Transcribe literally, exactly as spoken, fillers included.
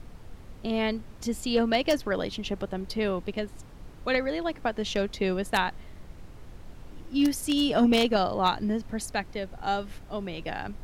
and to see Omega's relationship with them too, because what I really like about the show too is that you see Omega a lot in the perspective of Omega,